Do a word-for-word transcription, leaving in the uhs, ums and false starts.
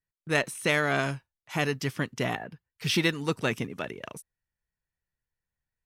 that Sarah had a different dad because she didn't look like anybody else.